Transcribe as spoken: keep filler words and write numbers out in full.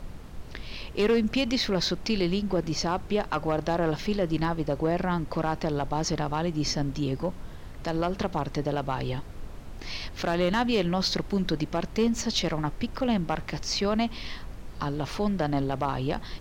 Ero in piedi sulla sottile lingua di sabbia a guardare la fila di navi da guerra ancorate alla base navale di San Diego dall'altra parte della baia. Fra le navi e il nostro punto di partenza c'era una piccola imbarcazione alla fonda nella baia